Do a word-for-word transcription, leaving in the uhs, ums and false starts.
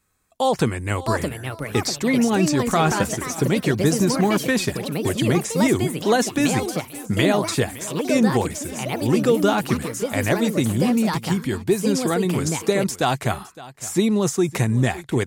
Ultimate no-brainer. Ultimate no-brainer. It streamlines, it streamlines your processes, processes to make your business more efficient, which makes, which makes you less busy. Mail checks, Mail checks legal invoices, documents, legal documents, and everything you need to keep your business running with Stamps dot com. Seamlessly connect with